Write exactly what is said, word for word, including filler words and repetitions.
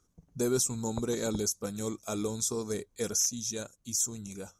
Debe su nombre al español Alonso de Ercilla y Zúñiga.